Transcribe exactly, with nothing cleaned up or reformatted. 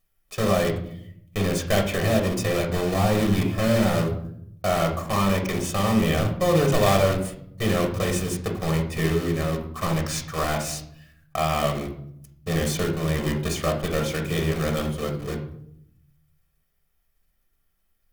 to like, you know, scratch your head and say like, well, why do we have uh, chronic insomnia? Well, there's a lot of, you know, places to point to, you know, chronic stress. Um, you know, certainly we've disrupted our circadian rhythms with, with